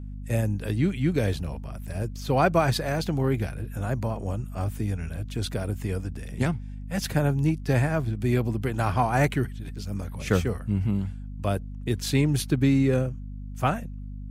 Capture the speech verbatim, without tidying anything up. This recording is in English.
And uh, you you guys know about that. So I, bought, I asked him where he got it, and I bought one off the internet. Just got it the other day. Yeah. That's kind of neat to have, to be able to bring. Now, how accurate it is, I'm not quite sure. sure. Mm-hmm. But it seems to be uh, fine.